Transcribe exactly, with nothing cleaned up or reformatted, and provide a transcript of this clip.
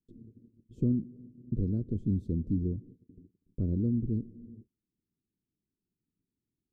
Son relatos sin sentido para el hombre